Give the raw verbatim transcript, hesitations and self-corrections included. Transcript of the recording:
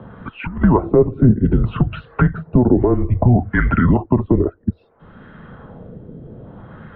suele basarse en el subtexto romántico entre dos personajes.